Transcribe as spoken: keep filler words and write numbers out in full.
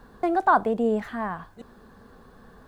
เจนก็ตอบดีๆค่ะ